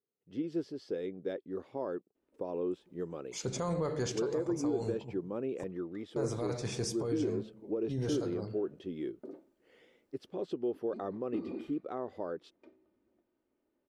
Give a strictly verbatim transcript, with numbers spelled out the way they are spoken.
Jesus is saying that your heart follows your money. Przeciągła pieszczota pocałunku. Bezwarcie się spojrzeń i wyszedłem. It's possible for our money to keep our hearts